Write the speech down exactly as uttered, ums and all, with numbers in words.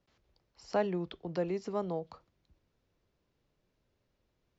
салют удали звонок